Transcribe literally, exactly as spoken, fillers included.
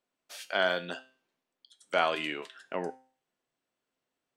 n value, and we're